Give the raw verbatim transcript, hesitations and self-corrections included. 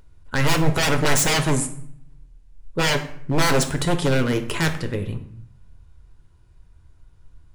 I hadn't thought of myself as, well, not as particularly captivating.